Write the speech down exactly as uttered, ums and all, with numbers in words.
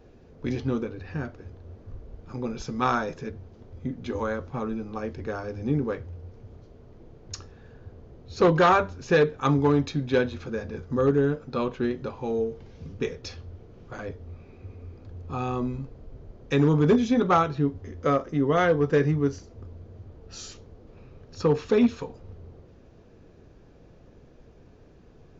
We just know that it happened. I'm going to surmise that Joab probably didn't like the guys. And anyway, so God said, I'm going to judge you for that. There's murder, adultery, the whole bit, right? Um, and what was interesting about uh, Uriah was that he was so faithful.